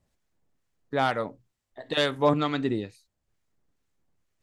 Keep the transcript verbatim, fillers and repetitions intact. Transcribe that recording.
Claro. Entonces vos no mentirías.